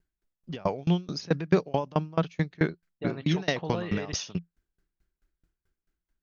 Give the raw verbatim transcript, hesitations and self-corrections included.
Ya onun sebebi o adamlar çünkü e, Yani yine çok kolay ekonomi erişim. aslında.